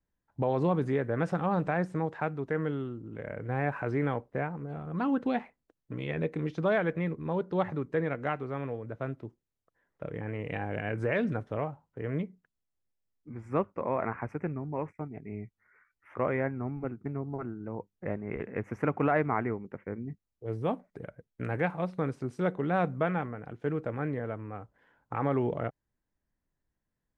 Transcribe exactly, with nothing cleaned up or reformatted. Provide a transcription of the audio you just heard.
بوظوها بزياده. مثلا اه انت عايز تموت حد وتعمل نهايه حزينه وبتاع، ما- موت واحد يعني، لكن مش تضيع الاثنين. موت واحد والتاني رجعته زمنه ودفنته. طب يعني, يعني زعلنا بصراحه، فاهمني؟ بالظبط. اه انا حسيت ان هم اصلا يعني في رايي يعني ان هم الاثنين هم اللي هو يعني السلسله كلها قايمه عليهم، انت فاهمني. بالظبط. يعني نجاح اصلا السلسله كلها اتبنى من ألفين وثمانية لما عملوا